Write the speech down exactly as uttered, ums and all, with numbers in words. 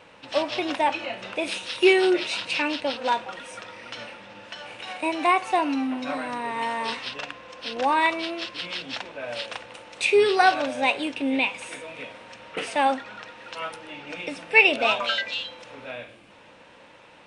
opens up this huge chunk of levels. And that's um uh, one, two levels that you can miss. So it's pretty big.